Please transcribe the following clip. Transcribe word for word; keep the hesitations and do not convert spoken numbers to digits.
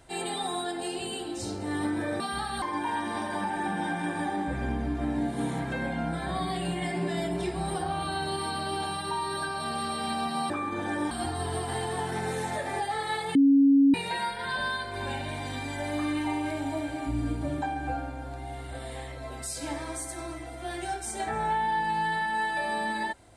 Just don't find your time.